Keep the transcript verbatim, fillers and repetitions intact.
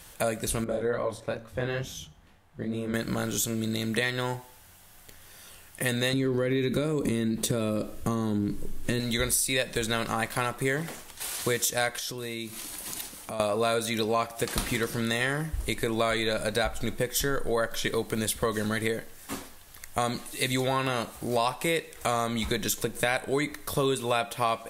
I like this one better. I'll just click finish, rename it. Mine's just gonna be named Daniel. And then you're ready to go into, um, and you're gonna see that there's now an icon up here, which actually uh, allows you to lock the computer from there. It could allow you to adapt a new picture or actually open this program right here. Um, if you wanna lock it, um, you could just click that, or you could close the laptop